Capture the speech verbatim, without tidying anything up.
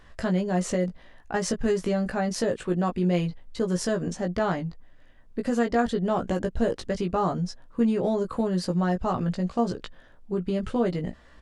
Cunning, I said, I suppose the unkind search would not be made till the servants had dined, because I doubted not that the pert Betty Barnes, who knew all the corners of my apartment and closet, would be employed in it.